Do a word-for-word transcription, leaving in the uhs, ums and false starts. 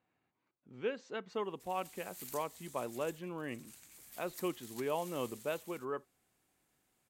This episode of the podcast is brought to you by Legend Rings. As coaches, we all know the best way to rep